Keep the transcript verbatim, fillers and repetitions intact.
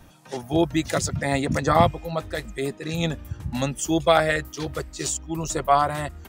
वो भी कर सकते हैं। ये पंजाब हुकूमत का एक बेहतरीन मंसूबा है। जो बच्चे स्कूलों से बाहर हैं